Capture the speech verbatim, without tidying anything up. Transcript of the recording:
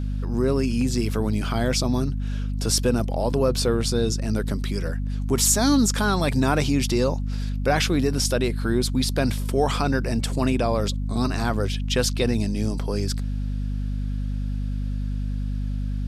really easy for when you hire someone to spin up all the web services and their computer, which sounds kind of like not a huge deal, but actually we did the study at Cruise. We spend four hundred twenty dollars on average just getting a new employee's